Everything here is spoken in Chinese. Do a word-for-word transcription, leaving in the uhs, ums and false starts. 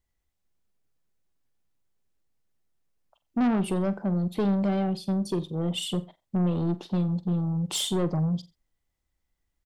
那我觉得可能最应该要先解决的是每一天嗯吃的东西。